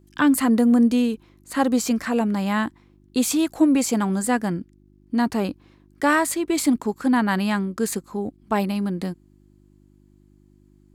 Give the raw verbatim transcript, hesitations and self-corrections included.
आं सानदोंमोन दि सार्भिसिं खालामनाया एसे खम बेसेनावनो जागोन, नाथाय गासै बेसेनखौ खोनानानै आं गोसोखौ बायनाय मोनदों।